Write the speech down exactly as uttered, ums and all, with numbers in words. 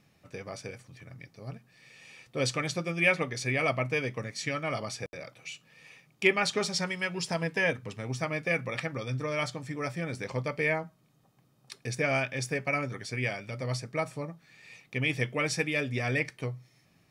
de base de funcionamiento, ¿vale? Entonces, con esto tendrías lo que sería la parte de conexión a la base de datos. ¿Qué más cosas a mí me gusta meter? Pues me gusta meter, por ejemplo, dentro de las configuraciones de J P A, este, este parámetro que sería el Database Platform, que me dice cuál sería el dialecto